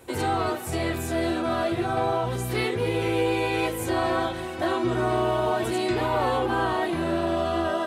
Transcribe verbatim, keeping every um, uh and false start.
Идет сердце мое, стремится, там Родина моя.